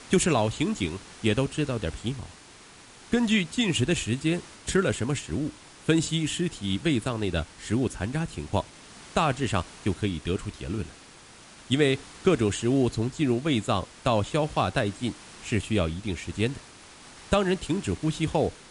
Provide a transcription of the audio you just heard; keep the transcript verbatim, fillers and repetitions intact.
就是老刑警也都知道点皮毛。根据进食的时间、吃了什么食物，分析尸体胃脏内的食物残渣情况，大致上就可以得出结论了。因为各种食物从进入胃脏到消化殆尽是需要一定时间的。当人停止呼吸后，